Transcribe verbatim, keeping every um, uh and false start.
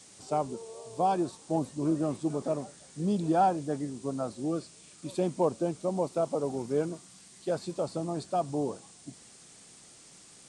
Sábado, vários pontos do Rio Grande do Sul botaram milhares de agricultores nas ruas. Isso é importante para mostrar para o governo que a situação não está boa.